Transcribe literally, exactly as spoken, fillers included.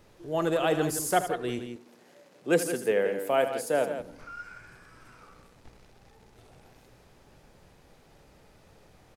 one of the items separately listed there in five to seven.